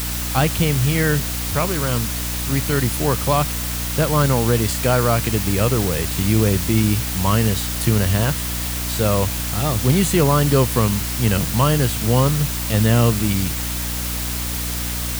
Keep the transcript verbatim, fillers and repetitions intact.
I came here probably around three thirty, four o'clock. That line already skyrocketed the other way to U A B minus two and a half. So wow. When you see a line go from, you know, minus one and now the